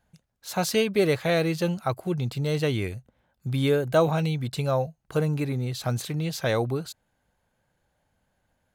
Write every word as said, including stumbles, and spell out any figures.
सासे बेरेखायारिजों आखु दिन्थिनाय जायो, बियो दावहानि बिथिङाव फोरोंगिरिनि सानस्रिनि सायावबो सोनारो।